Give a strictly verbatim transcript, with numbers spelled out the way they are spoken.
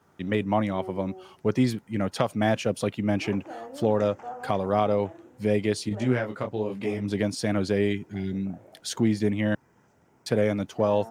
made money off of them. With these, you know, tough matchups, like you mentioned, Florida, Colorado, Vegas, you do have a couple of games against San Jose um, squeezed in here today on the twelfth.